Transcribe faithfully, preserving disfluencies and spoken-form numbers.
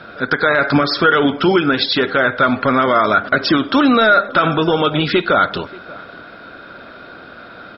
такая атмасфера утульнасці, якая там панавала. А ці утульна там было магніфікату?